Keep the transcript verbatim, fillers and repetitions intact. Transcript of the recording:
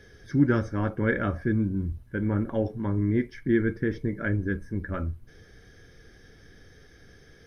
zu das Rad neu erfinden, wenn man auch Magnetschwebetechnik einsetzen kann.